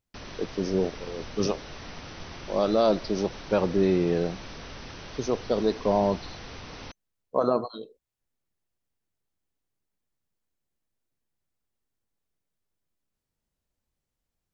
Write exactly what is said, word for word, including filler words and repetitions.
Et toujours, euh, toujours, voilà, toujours faire des, euh, toujours faire des comptes. Voilà, voilà.